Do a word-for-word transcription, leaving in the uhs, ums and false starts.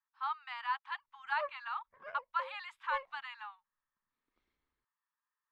हम मैराथन पूरा केलहुँ आ पहिल स्थान पर एलहुँ।